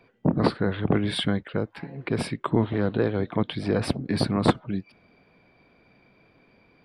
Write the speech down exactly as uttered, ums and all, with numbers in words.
Lorsque la Révolution éclate, Gassicourt y adhère avec enthousiasme et se lance en politique.